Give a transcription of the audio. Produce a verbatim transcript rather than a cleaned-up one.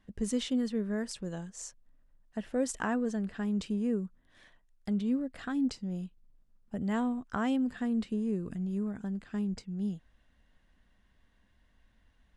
The position is reversed with us. At first I was unkind to you, and you were kind to me, but now I am kind to you, and you are unkind to me.